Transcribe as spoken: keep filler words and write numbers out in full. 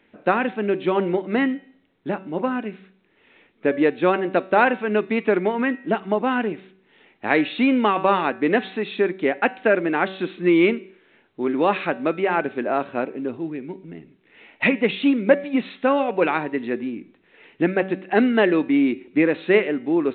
تعرف إنه جون مؤمن؟ لا ما بعرف. طب يا جون أنت بتعرف إنه بيتر مؤمن؟ لا ما بعرف. عايشين مع بعض بنفس الشركة أكثر من عشر سنين والواحد ما بيعرف الآخر إنه هو مؤمن. هيدا الشيء ما بيستوعبوا العهد الجديد. لما تتأملوا برسائل بولس